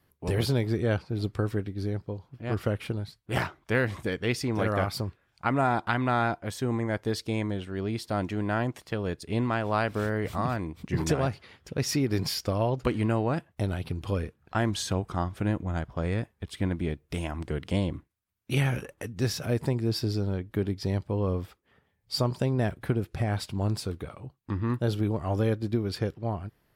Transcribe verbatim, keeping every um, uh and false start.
What there's was, an ex- yeah, there's a perfect example. Yeah. Perfectionist. Yeah, they're they, they seem they're like they're awesome. I'm not I'm not assuming that this game is released on June ninth till it's in my library on June ninth. Till I till I see it installed. But you know what? And I can play it. I'm so confident when I play it, it's going to be a damn good game. Yeah, this I think this is a good example of something that could have passed months ago. Mm-hmm. As we were, all they had to do was hit launch.